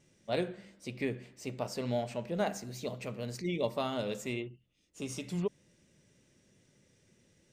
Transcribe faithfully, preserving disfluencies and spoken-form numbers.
Voilà, c'est que c'est pas seulement en championnat, c'est aussi en Champions League. Enfin, euh, c'est c'est c'est toujours